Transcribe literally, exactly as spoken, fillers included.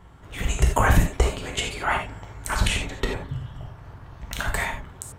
You need the Griffin thing, you and Jiggy, right? That's what you need to do. Okay.